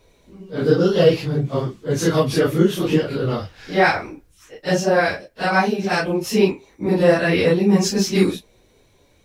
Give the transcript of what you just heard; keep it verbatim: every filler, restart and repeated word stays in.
Altså, det ved jeg ikke, men om man så kom til at føles forkert, eller? Ja, altså, der var helt klart nogle ting, men der er der i alle menneskers liv,